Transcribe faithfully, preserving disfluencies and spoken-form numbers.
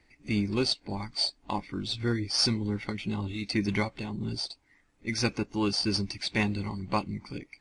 The list box offers very similar functionality to the drop-down list, except that the list isn't expanded on a button click.